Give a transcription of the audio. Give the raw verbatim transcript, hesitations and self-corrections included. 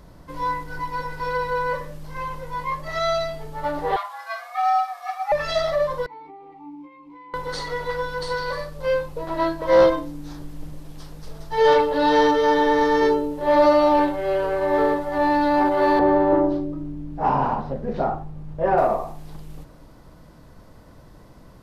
Ah, c'est plus ça. Et alors?